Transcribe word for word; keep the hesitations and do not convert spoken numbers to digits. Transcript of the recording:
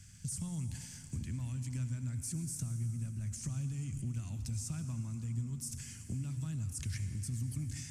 Frauen. Und immer häufiger werden Aktionstage wie der Black Friday oder auch der Cyber Monday genutzt, um nach Weihnachtsgeschenken zu suchen.